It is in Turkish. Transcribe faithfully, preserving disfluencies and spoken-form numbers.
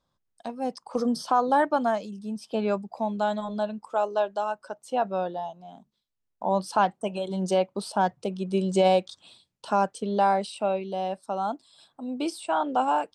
Evet, kurumsallar bana ilginç geliyor bu konuda. Hani onların kuralları daha katı ya böyle hani. O saatte gelinecek, bu saatte gidilecek, tatiller şöyle falan. Ama biz şu an daha